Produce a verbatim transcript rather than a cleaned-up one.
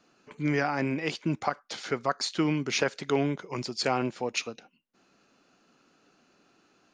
wir einen echten Pakt für Wachstum, Beschäftigung und sozialen Fortschritt.